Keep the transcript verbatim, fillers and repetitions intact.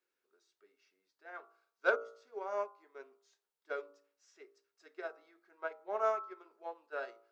the species down. Those two arguments don't sit together. You can make one argument one day